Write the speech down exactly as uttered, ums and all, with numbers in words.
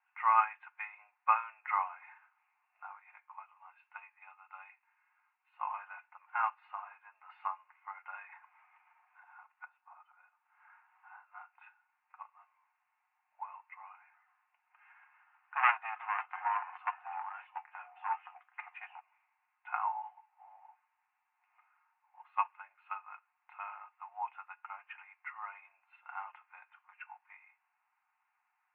dry to being bone dry. Now we had quite a nice day the other day, so I left them outside in the sun for a day, uh, best part of it, and that got them well dry. Good idea to write them on something like absorbent kitchen towel or or something so that uh, the water that gradually drains out of it, which will be